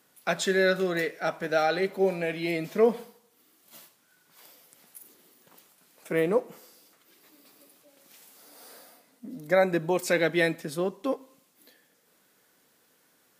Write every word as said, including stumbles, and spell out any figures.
acceleratore a pedale con rientro, freno, grande borsa capiente sotto,